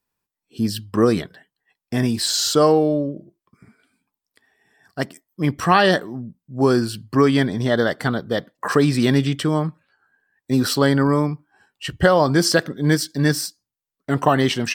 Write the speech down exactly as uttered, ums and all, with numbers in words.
He's brilliant. And he's so, like, I mean, Pryor was brilliant and he had that kind of, that crazy energy to him. And he was slaying the room. Chappelle in this second, in this, in this incarnation of